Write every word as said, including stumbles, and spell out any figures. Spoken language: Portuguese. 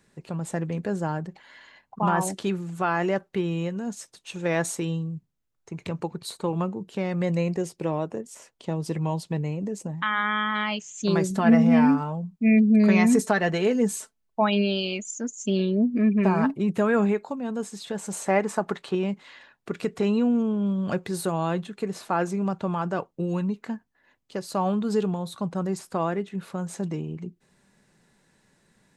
que é uma série bem pesada, mas Qual? que vale a pena se tu tiver assim, tem que ter um pouco de estômago, que é Menendez Brothers, que é os irmãos Menendez, né? Ai, É sim. uma história Uhum, real. Conhece a uhum. história deles? Conheço, sim. Tá, Uhum. então eu recomendo assistir essa série, sabe por quê? Porque tem um episódio que eles fazem uma tomada única, que é só um dos irmãos contando a história de infância dele.